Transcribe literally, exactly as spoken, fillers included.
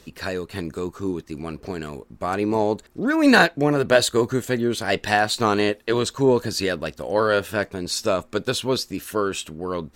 the Kaioken Goku with the one point oh body mold. Really not one of the best Goku figures. I passed on it. It was cool because he had like the aura effect and stuff, but this was the first World